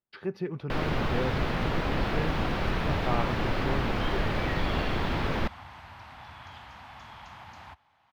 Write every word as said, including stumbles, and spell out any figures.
Schritte unternommen werden, um das Verfahren zu beschleunigen.